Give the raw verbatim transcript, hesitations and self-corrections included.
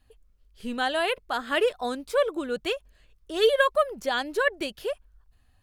হিমালয়ের পাহাড়ি অঞ্চলগুলোতে এইরকম যানজট দেখে